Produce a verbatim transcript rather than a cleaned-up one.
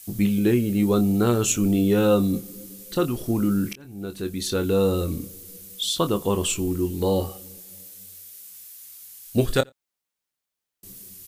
بالليل والناس نيام تدخل الجنة بسلام. صدق رسول الله. Muhterem